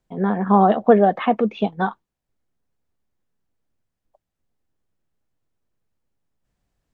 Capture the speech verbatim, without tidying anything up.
的，然后或者太不甜了。